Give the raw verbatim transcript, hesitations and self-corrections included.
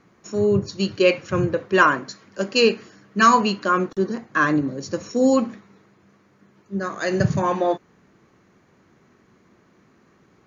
foods we get from the plant. Okay, now we come to the animals. The food now in the form of